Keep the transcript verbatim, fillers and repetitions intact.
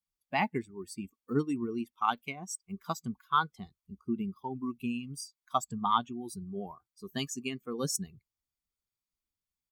Backers will receive early release podcasts and custom content, including homebrew games, custom modules, and more. So thanks again for listening.